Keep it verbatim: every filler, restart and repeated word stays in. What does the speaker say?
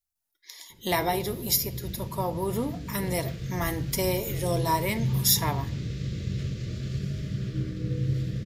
Labairu institutuko buru Ander Manterolaren osaba.